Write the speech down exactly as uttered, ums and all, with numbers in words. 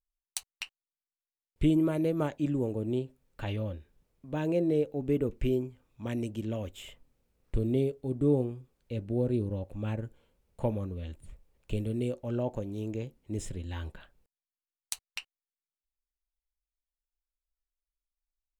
piny mane ma iluongo ni Kayon. Bang'e ne obedo piny manigi loch, to ne odong' e bwo riwruok mar Commonwealth, kendo ne oloko nyinge ni Sri Lanka.